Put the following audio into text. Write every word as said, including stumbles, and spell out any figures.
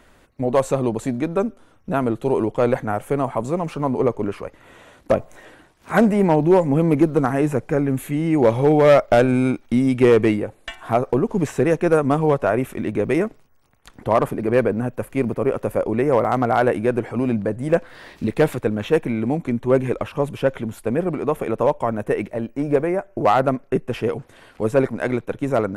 الموضوع سهل وبسيط جدا، نعمل طرق الوقايه اللي احنا عارفينها وحافظينها مش هنقعد نقولها كل شويه. طيب عندي موضوع مهم جدا عايز اتكلم فيه وهو الايجابيه. هقول لكم بالسريع كده ما هو تعريف الايجابيه. تعرف الإيجابية بأنها التفكير بطريقة تفاؤلية والعمل على إيجاد الحلول البديلة لكافة المشاكل اللي ممكن تواجه الأشخاص بشكل مستمر، بالإضافة إلى توقع النتائج الإيجابية وعدم التشاؤم، وذلك من أجل التركيز على